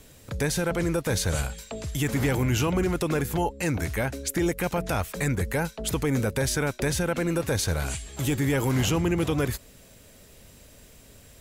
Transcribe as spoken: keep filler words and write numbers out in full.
τετρακόσια πενήντα τέσσερα. Για τη διαγωνιζόμενη με τον αριθμό έντεκα, στείλε ΚΑΠΑΤΑΦ έντεκα στο πενήντα τέσσερα τετρακόσια πενήντα τέσσερα. Για τη διαγωνιζόμενη με τον αριθμό